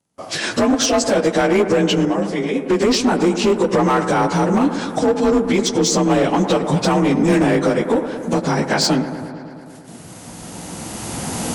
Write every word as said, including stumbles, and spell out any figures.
प्रमुख स्वास्थ्य अधिकारी ब्रेन्डन मर्फीले विदेशमा देखिएको प्रमाणका आधारमा खोपहरू बीचको समय अन्तर घटाउने निर्णय गरेको बताएका छन्।